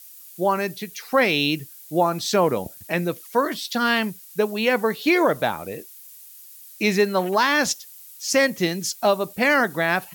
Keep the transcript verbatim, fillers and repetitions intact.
wanted to trade Juan Soto. And the first time that we ever hear about it is in the last sentence of a paragraph